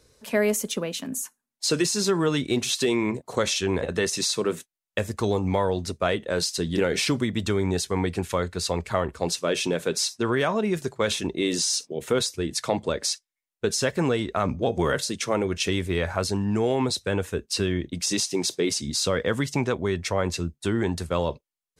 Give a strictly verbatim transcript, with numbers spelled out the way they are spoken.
precarious situations? So this is a really interesting question. There's this sort of ethical and moral debate as to, you know, should we be doing this when we can focus on current conservation efforts? The reality of the question is, well, firstly, it's complex. But secondly, um, what we're actually trying to achieve here has enormous benefit to existing species. So everything that we're trying to do and develop